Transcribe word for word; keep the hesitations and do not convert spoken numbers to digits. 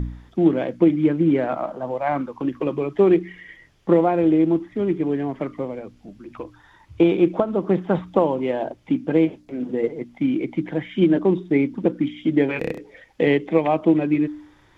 e poi via via lavorando con i collaboratori provare le emozioni che vogliamo far provare al pubblico. E, e quando questa storia ti prende e ti, e ti trascina con sé, tu capisci di aver eh, trovato una direzione